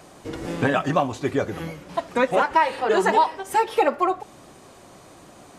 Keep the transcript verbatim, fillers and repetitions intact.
いや今も素敵やけども。若い頃もさっきからポロポロ。